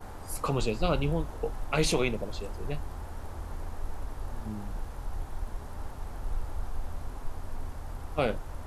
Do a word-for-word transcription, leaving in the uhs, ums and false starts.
かもしれないです。だから日本と相性がいいのかもしれないですよね。うん、はい。